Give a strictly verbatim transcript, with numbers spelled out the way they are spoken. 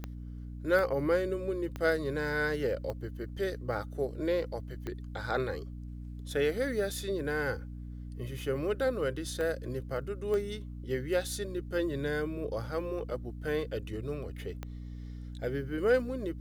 na ɔman no mu nipa nyinaa yɛ ɔpepepe baako ne ɔpepe ahanan. Sɛ yɛhwɛ wiase nyinaa, nhwehwɛmu da no adi sɛ nipa dodoɔ yi yɛ wiase nipa nyinaa mu ɔha mu abupɛn aduonu nwɔtwe. Abibiman mu nipa